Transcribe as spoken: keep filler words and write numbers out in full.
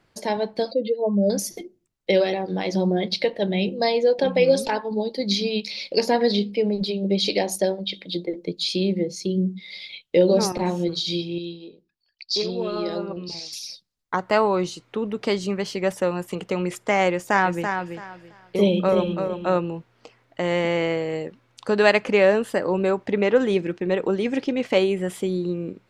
gostava tanto de romance, eu era mais romântica também, mas eu também Uhum. gostava muito de. Eu gostava de filme de investigação, tipo de detetive, assim. Eu gostava Nossa, de, eu de amo. alguns. Até hoje, tudo que é de investigação, assim, que tem um mistério, sabe? Eu Tem, amo, tem, tem. amo. É, Quando eu era criança, o meu primeiro livro, o primeiro... o livro que me fez, assim,